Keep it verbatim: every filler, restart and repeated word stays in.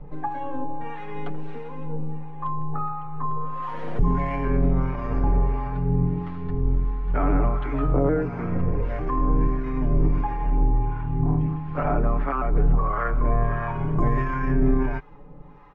But I don't feel like it's worth it.